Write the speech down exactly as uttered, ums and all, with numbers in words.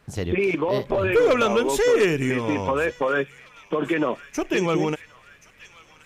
En serio. Sí, vos eh, podés. Estoy hablando en serio. Sí, sí, podés, podés. ¿Por qué no? Yo tengo sí, alguna.